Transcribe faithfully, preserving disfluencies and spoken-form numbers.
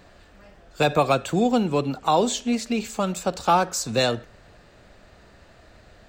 Reparaturen wurden ausschließlich von Vertragswerken